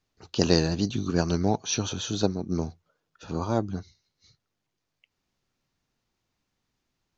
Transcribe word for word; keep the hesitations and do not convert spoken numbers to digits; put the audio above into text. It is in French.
Quel est l'avis du Gouvernement sur ce sous-amendement ? Favorable.